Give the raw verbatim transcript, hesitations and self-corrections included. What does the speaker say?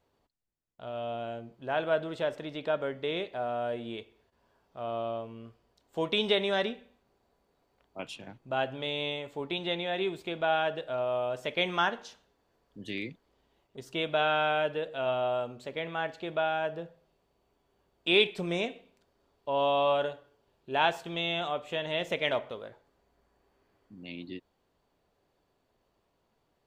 लाल बहादुर शास्त्री जी का बर्थडे ये फोर्टीन जनवरी। अच्छा। बाद में फोर्टीन जनवरी, उसके बाद सेकेंड मार्च जी, इसके बाद सेकेंड मार्च के बाद एट्थ में, और लास्ट में ऑप्शन है सेकेंड अक्टूबर। नहीं जी,